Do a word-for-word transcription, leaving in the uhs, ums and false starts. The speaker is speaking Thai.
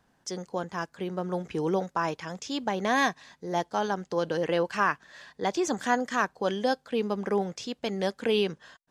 จึงควรทาครีมบำรุงผิวลงไปทั้งที่ใบหน้าและก็ลำตัวโดยเร็วค่ะและที่สำคัญค่ะควรเลือกครีมบำรุงที่เป็นเนื้อครีม